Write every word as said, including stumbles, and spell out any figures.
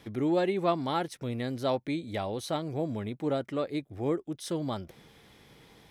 फेब्रुवारी वा मार्च म्हयन्यांत जावपी याओसांग हो मणिपूरांतलो एक व्हड उत्सव मानतात.